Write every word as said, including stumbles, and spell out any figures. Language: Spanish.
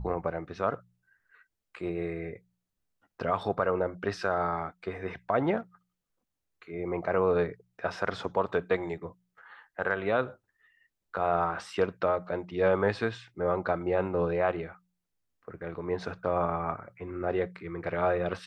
como para empezar, que trabajo para una empresa que es de España, que me encargo de, de hacer soporte técnico. En realidad, cada cierta cantidad de meses me van cambiando de área, porque al comienzo estaba en un área que me encargaba de dar